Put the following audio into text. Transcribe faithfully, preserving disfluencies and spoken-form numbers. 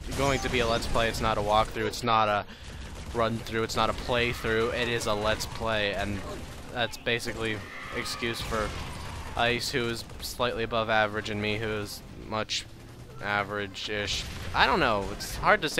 going to be a Let's Play. It's not a walkthrough. It's not a run-through. It's not a playthrough. It is a Let's Play, and that's basically excuse for Ice, who is slightly above average, and me, who is much average-ish. I don't know. It's hard to say.